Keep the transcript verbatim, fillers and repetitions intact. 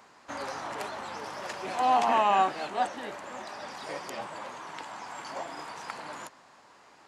Oh, classic.